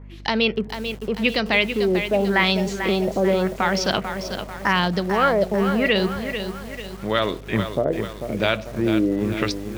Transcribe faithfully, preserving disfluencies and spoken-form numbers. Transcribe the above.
I mean, if, I mean, if you compare it to train lines in other parts of uh, the world or Europe. Well, in fact, that's the interesting